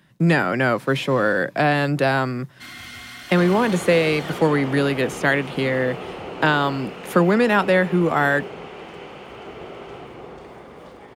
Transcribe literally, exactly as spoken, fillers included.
No, no, for sure. And um, and we wanted to say, before we really get started here, um, for women out there who are